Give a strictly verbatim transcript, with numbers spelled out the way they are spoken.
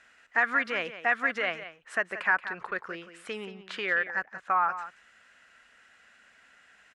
Every day, every day, said the captain quickly, seeming cheered at the thought.